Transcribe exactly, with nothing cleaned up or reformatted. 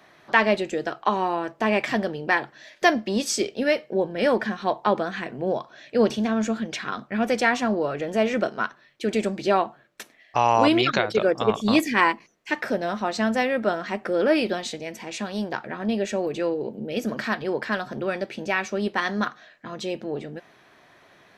大概就觉得哦，大概看个明白了。但比起，因为我没有看好奥本海默，因为我听他们说很长，然后再加上我人在日本嘛，就这种比较微妙的这个、啊、这个题材、啊、它可能好像在日本还隔了一段时间才上映的，然后那个时候我就没怎么看，因为我看了很多人的评价说一般嘛，然后这一部我就没有。